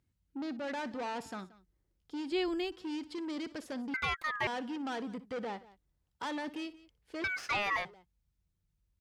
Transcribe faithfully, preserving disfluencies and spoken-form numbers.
में बड़ा दुआस आं की जे उ'नें खीर च मेरे पसंदीदा किरदार गी मारी दित्ते दा ऐ, हालांके फिल्म शैल ऐ।